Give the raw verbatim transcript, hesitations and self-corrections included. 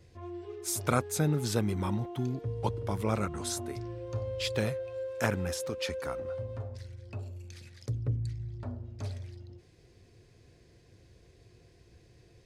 Ztracen v zemi mamutů od Pavla Radosty. Čte Ernesto Čekan.